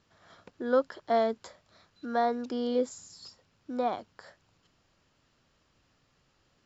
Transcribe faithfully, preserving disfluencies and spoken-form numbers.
Look at Mandy's neck.